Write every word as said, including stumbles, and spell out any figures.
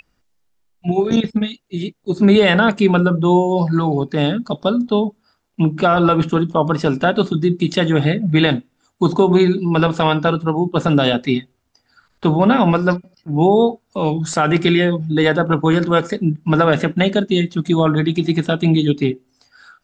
Movie इसमें ये- उसमें ये है ना कि मतलब दो लोग होते हैं कपल, तो उनका लव स्टोरी प्रॉपर चलता है, तो सुदीप किच्चा जो है विलन, उसको भी मतलब समांता रुद्र प्रभु पसंद आ जाती है। तो वो ना मतलब वो अ, शादी के लिए ले जाता है प्रपोजल, तो वो accept- मतलब एक्सेप्ट नहीं करती है क्योंकि वो ऑलरेडी किसी के साथ इंगेज होती है।